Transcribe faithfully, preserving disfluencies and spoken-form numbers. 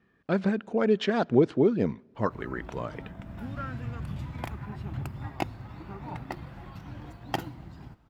"I've had quite a chat with William," Hartley replied.